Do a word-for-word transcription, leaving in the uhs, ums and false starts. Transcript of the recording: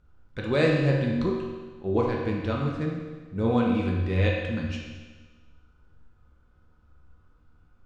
But where he had been put, or what had been done with him, no one even dared to mention.